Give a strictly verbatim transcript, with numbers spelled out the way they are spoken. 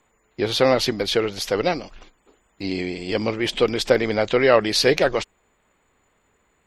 Y esas eran las inversiones de este verano. Y, y hemos visto en esta eliminatoria a Oliseh, que ha costado